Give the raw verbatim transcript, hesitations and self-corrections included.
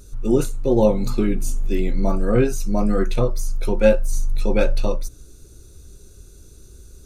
The list below includes the Munros, Munro tops, Corbettes, Corbett tops,